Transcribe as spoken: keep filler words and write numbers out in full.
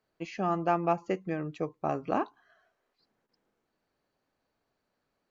Şu andan bahsetmiyorum çok fazla.